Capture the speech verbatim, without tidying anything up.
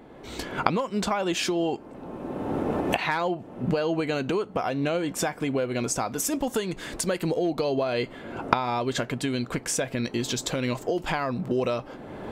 I'm not entirely sure how well we're going to do it, but I know exactly where we're going to start. The simple thing to make them all go away, uh, which I could do in a quick second, is just turning off all power and water.